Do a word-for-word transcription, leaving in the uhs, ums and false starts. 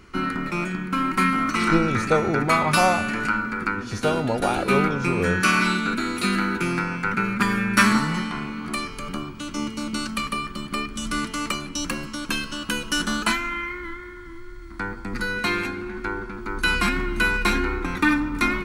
She stole my heart. She stole my white rose red.